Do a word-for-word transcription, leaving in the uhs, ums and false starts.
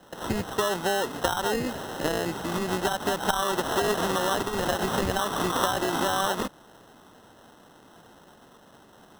two twelve volt batteries. Uh, she uses that to power the fridge and the lighting and everything else. She said is uh,